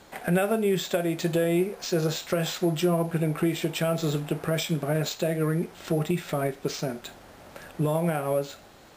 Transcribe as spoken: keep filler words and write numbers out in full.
Another new study today says a stressful job can increase your chances of depression by a staggering forty-five percent. Long hours,